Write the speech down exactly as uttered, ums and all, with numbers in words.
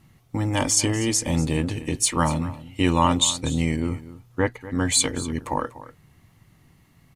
When that series ended its run, he launched the new "Rick Mercer Report".